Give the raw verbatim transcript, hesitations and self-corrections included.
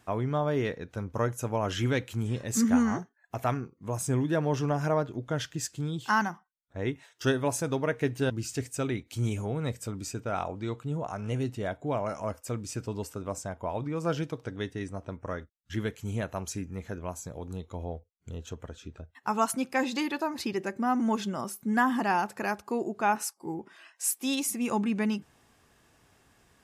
zaujímavé je, ten projekt sa volá Živé knihy bodka es ká mm-hmm. a tam vlastne ľudia môžu nahrávať ukážky z kníh. Áno. Hej, čo je vlastne dobré, keď by ste chceli knihu, nechceli by ste teda audioknihu a neviete akú, ale, ale chceli by ste to dostať vlastne ako audiozažitok, tak viete ísť na ten projekt Živé knihy a tam si nechať vlastne od niekoho niečo prečítať. A vlastně každý, kdo tam přijde, tak má možnost nahrát krátkou ukázku z té svý oblíbený